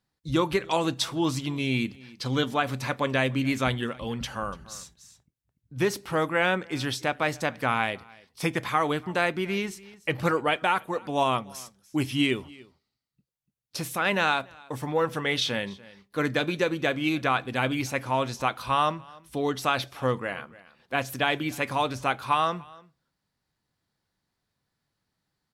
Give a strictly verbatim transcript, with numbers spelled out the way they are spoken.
you'll get all the tools you need to live life with type one diabetes on your own terms. This program is your step-by-step guide to take the power away from diabetes and put it right back where it belongs, with you. To sign up or for more information, go to www.thediabetespsychologist.com forward slash program. That's thediabetespsychologist.com